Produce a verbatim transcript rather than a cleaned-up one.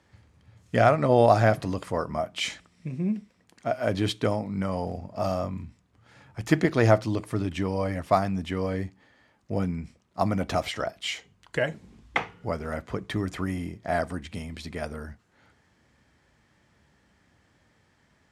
Yeah, I don't know. I have to look for it much. Mm-hmm. I, I just don't know. Um, I typically have to look for the joy or find the joy when I'm in a tough stretch. Okay. Whether I put two or three average games together.